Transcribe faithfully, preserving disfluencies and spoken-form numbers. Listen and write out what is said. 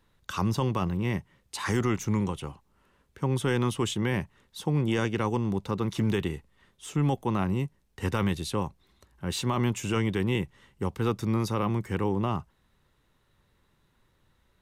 감성 반응에 자유를 주는 거죠. 평소에는 소심해 속 이야기라고는 못하던 김대리, 술 먹고 나니 대담해지죠. 심하면 주정이 되니 옆에서 듣는 사람은 괴로우나